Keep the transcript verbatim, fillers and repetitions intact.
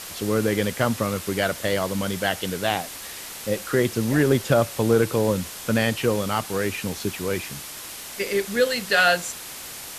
So where are they going to come from if we got to pay all the money back into that? It creates a really tough political and financial and operational situation. It really does.